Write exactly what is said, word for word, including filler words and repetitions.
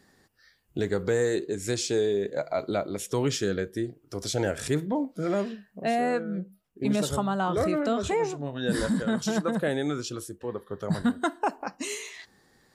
לגבי זה ש... לסטורי שהעליתי, אתה רוצה שאני ארחיב בו? אם יש לך מה להרחיב, תרחיב. לא, לא, לא, אני חושב שדווקא העניין הזה של הסיפור דווקא יותר מגניב.